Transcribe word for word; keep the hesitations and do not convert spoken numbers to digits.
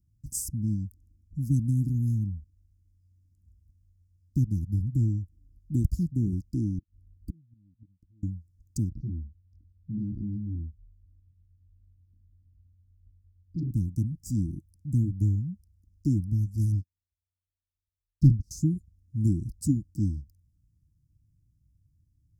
It's me, Venereal. Tôi đã đến đây để thay đổi từ tôi bình thường trở thành Venereal. Tôi đã gánh chịu đau đớn từ Maya trong suốt nửa chu kỳ.